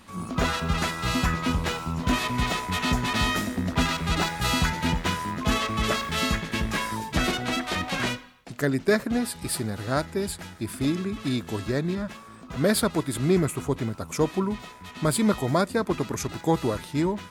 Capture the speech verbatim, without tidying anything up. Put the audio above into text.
Οι καλλιτέχνες, οι συνεργάτες, οι φίλοι, η οικογένεια, μέσα από τις μνήμες του Φώτη Μεταξόπουλου, μαζί με κομμάτια από το προσωπικό του αρχείο,